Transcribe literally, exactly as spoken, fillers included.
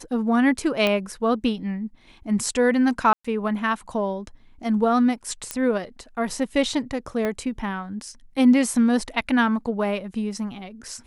of one or two eggs well beaten and stirred in the coffee when half cold and well mixed through it are sufficient to clear two pounds, and is the most economical way of using eggs.